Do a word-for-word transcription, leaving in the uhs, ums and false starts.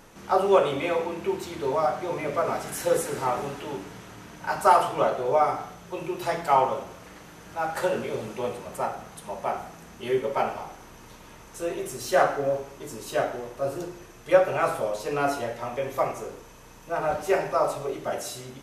啊，如果你没有温度计的话，又没有办法去测试它温度，啊，炸出来的话温度太高了，那客人有很多人怎么炸？怎么办？也有一个办法，这一直下锅，一直下锅，但是不要等它熟，先拿起来旁边放着，让它降到差不多一百七。